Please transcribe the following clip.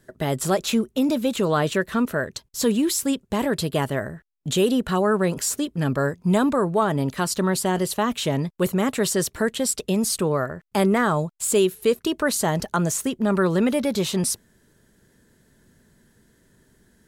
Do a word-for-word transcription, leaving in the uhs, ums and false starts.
Beds let you individualize your comfort, so you sleep better together. J D Power ranks Sleep Number number one in customer satisfaction with mattresses purchased in-store. And now, save fifty percent on the Sleep Number limited edition